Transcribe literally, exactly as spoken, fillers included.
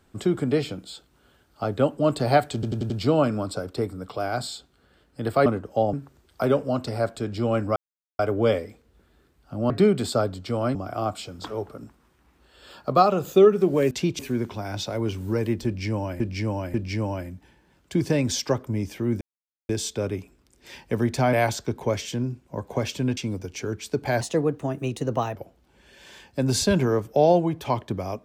Two conditions. I don't want to have to join once I've taken the class, and if I want it all, I don't want to have to join right, right away. I want to do decide to join, my options open. About a third of the way teach through the class, I was ready to join, to join, to join. Two things struck me through this study. Every time I ask a question or question a teaching of the church, the pastor would point me to the Bible. And the center of all we talked about